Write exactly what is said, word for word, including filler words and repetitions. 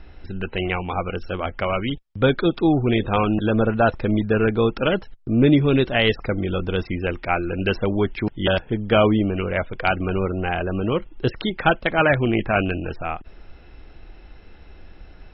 ስደተኛው ማህበረሰብ አካባቢ በቅጡ ሁኔታውን ለመረዳት ከሚደረገው ጥረት ምን ይሆን እጣዬ እስከሚለው ድረስ ይዘልቃል። እንደ ሰዎቹ የህጋዊ መኖሪያ ፍቃድ መኖርና ያለ መኖር እስኪ ከአጠቃላይ ሁኔታ እንነሳ።